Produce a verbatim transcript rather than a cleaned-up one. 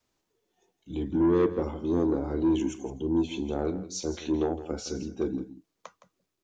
Les Bleuets parviennent à aller jusqu'en demi-finale, s'inclinant face à l'Italie.